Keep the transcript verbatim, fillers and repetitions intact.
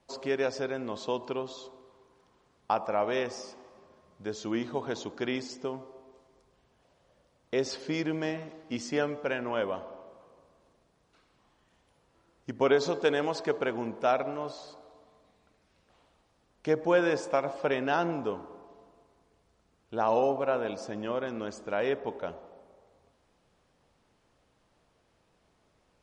quiere hacer en nosotros a través de su Hijo Jesucristo es firme y siempre nueva. Y por eso tenemos que preguntarnos qué puede estar frenando la obra del Señor en nuestra época.